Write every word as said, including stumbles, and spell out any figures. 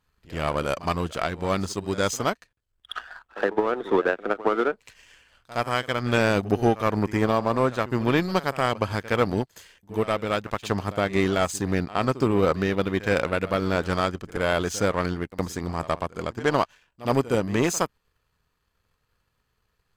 යාවල මනෝජ් අයබෝවන් සුබෝදෑසනක්. අයබෝවන් සුබෝදෑසනක් මధుර. කතා කරන්න බොහෝ කරුණු තියෙනවා මනෝජ්. අපි මුලින්ම කතා බහ කරමු ගෝඨාභය රාජපක්ෂ මහතාගේ ඉල්ලාසීමෙන් අනතුරුව මේ වන විට වැඩබලන ජනාධිපතිරයා ලෙස රනිල් වික්‍රමසිංහ මහතා පත් වෙලා තිබෙනවා. නමුත් මේ සත්